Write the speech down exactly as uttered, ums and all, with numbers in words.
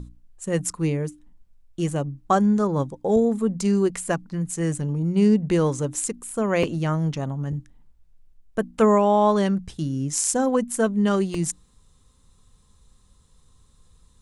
said Squeers, is a bundle of overdue acceptances and renewed bills of six or eight young gentlemen. But they're all M Ps, so it's of no use